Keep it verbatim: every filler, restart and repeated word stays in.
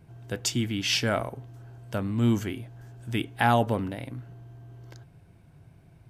the T V show, the movie, the album name.